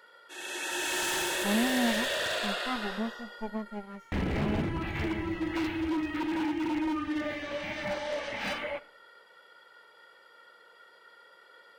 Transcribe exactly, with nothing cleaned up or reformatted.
On numérique, on parle de densité d'intégration